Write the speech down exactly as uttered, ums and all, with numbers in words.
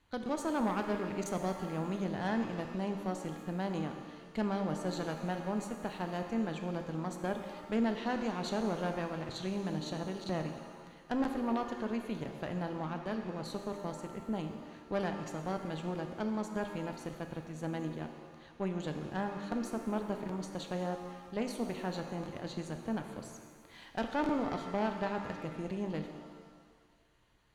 قد وصل معدل الإصابات اليومي الآن إلى اثنين فاصل ثمانية، كما وسجلت ملبورن ست حالات مجهولة المصدر بين الحادي عشر والرابع والعشرين من الشهر الجاري. أما في المناطق الريفية فإن المعدل هو صفر فاصل اثنين ولا إصابات مجهولة المصدر في نفس الفترة الزمنية، ويوجد الآن خمسة مرضى في المستشفيات ليسوا بحاجة لأجهزة تنفس. أرقام وأخبار دعت الكثيرين لل